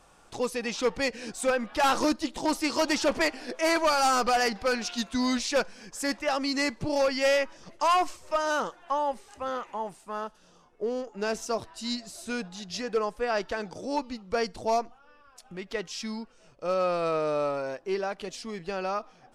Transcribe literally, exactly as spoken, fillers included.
Trossé déchopé, ce M K retique Trossé redéchopé. Et voilà un balai punch qui touche. C'est terminé pour Oye. Enfin, enfin, enfin, on a sorti ce D J de l'enfer avec un gros Big Bite trois. Mais Kachu euh, est là, Kachu est bien là.